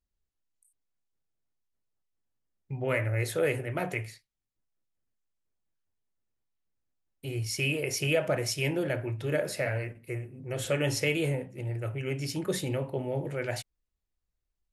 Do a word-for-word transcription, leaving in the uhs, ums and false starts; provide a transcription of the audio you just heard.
Bueno, eso es de Matrix. Y sigue, sigue apareciendo en la cultura, o sea, el- el- no solo en series en, en el dos mil veinticinco, sino como relación.